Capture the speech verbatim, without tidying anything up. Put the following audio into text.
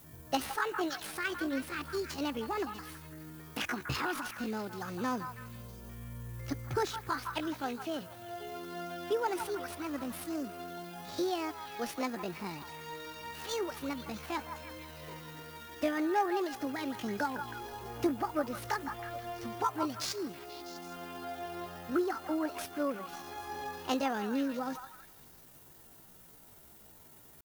There's something exciting inside each and every one of us that compels us to know the unknown, to push past every frontier. We want to see what's never been seen, hear what's never been heard, feel what's never been felt. There are no limits to where we can go, to what we'll discover, to what we'll achieve. We are all explorers, and there are new worlds